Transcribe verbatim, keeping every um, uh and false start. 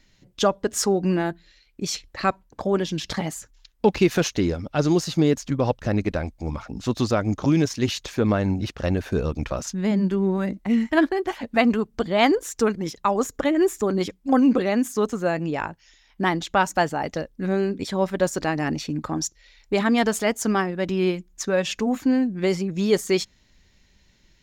jobbezogene, ich habe chronischen Stress. Okay, verstehe. Also muss ich mir jetzt überhaupt keine Gedanken machen. Sozusagen grünes Licht für mein, ich brenne für irgendwas. Wenn du, wenn du brennst und nicht ausbrennst und nicht unbrennst, sozusagen ja. Nein, Spaß beiseite. Ich hoffe, dass du da gar nicht hinkommst. Wir haben ja das letzte Mal über die zwölf Stufen, wie, wie es sich